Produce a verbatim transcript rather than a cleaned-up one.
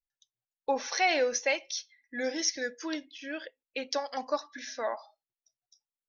Au frais et au sec, le risque de pourriture étant encore plus fort.